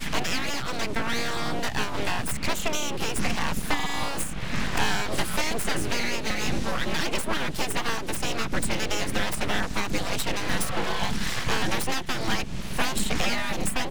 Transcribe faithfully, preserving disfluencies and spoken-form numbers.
an area on the ground um, that's cushiony in case they have falls. Um, the fence is very, very important. I just want our kids to have the same opportunity as the rest of our population in their school. Uh, there's nothing like fresh air and